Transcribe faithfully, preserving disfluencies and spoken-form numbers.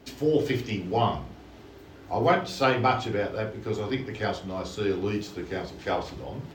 four fifty-one. I won't say much about that because I think the Council Nicaea leads to the Council Chalcedon.